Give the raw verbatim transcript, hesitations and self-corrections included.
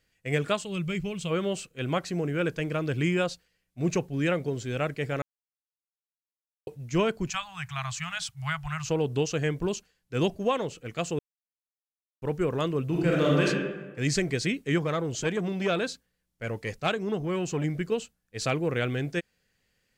En el caso del béisbol, sabemos el máximo nivel está en Grandes Ligas. Muchos pudieran considerar que es ganar. Yo he escuchado declaraciones, voy a poner solo dos ejemplos, de dos cubanos. El caso del propio Orlando El Duque Hernández, que dicen que sí, ellos ganaron series mundiales, pero que estar en unos Juegos Olímpicos es algo realmente